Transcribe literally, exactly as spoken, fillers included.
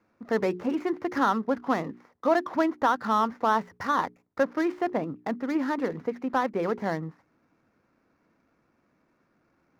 for vacations to come with Quince. Go to quince.com slash pack for free shipping and three hundred sixty-five day returns.